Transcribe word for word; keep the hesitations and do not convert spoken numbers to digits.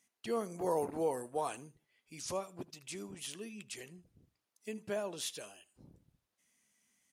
During World War One, he fought with the Jewish Legion in Palestine.